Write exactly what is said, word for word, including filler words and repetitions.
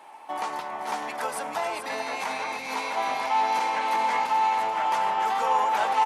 Because maybe